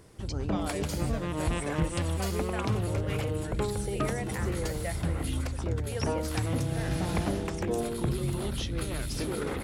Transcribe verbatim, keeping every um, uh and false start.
Five, seven, seven, seven. This is why we found the related groups clear and accurate definitions is a really effective term.